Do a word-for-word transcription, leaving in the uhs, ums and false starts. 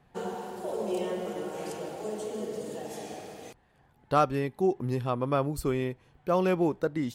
ဒါပြင်ကို့အမြင်ဟာမမှန်ဘူးဆိုရင်ပြောင်းလဲဖို့တတိ